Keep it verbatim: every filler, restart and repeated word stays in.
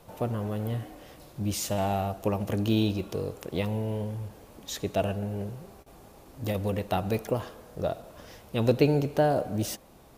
apa namanya bisa pulang pergi gitu, yang sekitaran Jabodetabek lah, nggak, yang penting kita bisa